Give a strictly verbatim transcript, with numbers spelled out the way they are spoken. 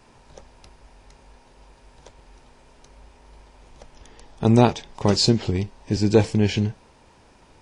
And that, quite simply, is the definition